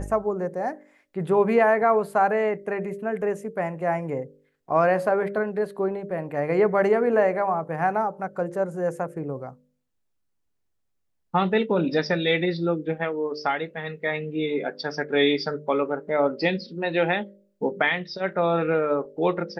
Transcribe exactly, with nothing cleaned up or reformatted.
ऐसा बोल देते हैं कि जो भी आएगा वो सारे ट्रेडिशनल ड्रेस ही पहन के आएंगे और ऐसा वेस्टर्न ड्रेस कोई नहीं पहन के आएगा। ये बढ़िया भी लगेगा वहाँ पे, है ना, अपना कल्चर जैसा फील होगा। हाँ बिल्कुल, जैसे लेडीज लोग जो है वो साड़ी पहन के आएंगी अच्छा सा ट्रेडिशन फॉलो करके, और जेंट्स में जो है वो पैंट शर्ट और कोट